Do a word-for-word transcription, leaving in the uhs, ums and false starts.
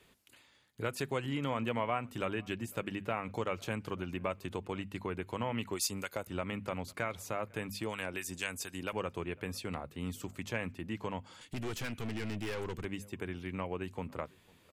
Grazie Quaglino, andiamo avanti. La legge di stabilità ancora al centro del dibattito politico ed economico. I sindacati lamentano scarsa attenzione alle esigenze di lavoratori e pensionati. Insufficienti, dicono, i duecento milioni di euro previsti per il rinnovo dei contratti.